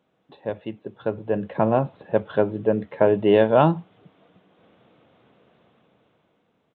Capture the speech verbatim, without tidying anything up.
Herr Vizepräsident Kallas, Herr Präsident Caldeira.